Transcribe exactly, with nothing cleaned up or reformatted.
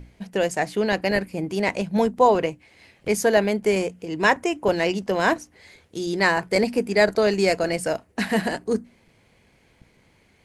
Nuestro desayuno acá en Argentina es muy pobre. Es solamente el mate con alguito más y nada, tenés que tirar todo el día con eso.